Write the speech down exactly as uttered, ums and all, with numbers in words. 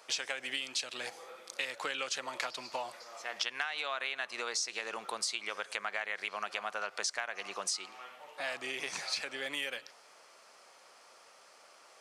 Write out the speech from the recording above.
Cercare di vincerle, e quello ci è mancato un po'. Se a gennaio Arena ti dovesse chiedere un consiglio, perché magari arriva una chiamata dal Pescara, che gli consigli? Eh, di, cioè di venire.